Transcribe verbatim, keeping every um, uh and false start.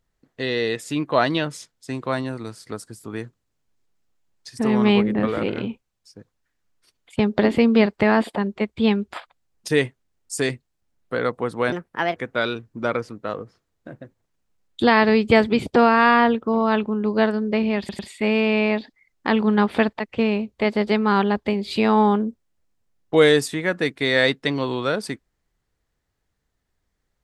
Eh, cinco años, cinco años los, los que estudié. Sí, estuvo un poquito Tremendo, larga. sí. Sí, Siempre se invierte bastante tiempo. sí, sí. Pero pues bueno, Bueno, a ver, ¿qué tal da resultados? Claro, ¿y ya has visto algo, algún lugar donde ejercer, alguna oferta que te haya llamado la atención? Pues fíjate que ahí tengo dudas y